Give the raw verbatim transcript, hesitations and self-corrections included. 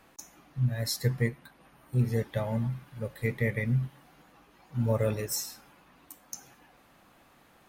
Mastepec is a town located in Morelos.